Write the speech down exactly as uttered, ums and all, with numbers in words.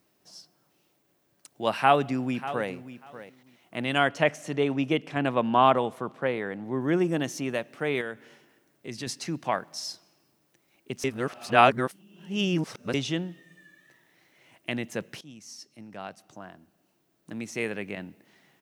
Well, how do we how pray? Do we pray? And in our text today, we get kind of a model for prayer. And we're really going to see that prayer is just two parts. It's a vision, and it's a peace in God's plan. Let me say that again.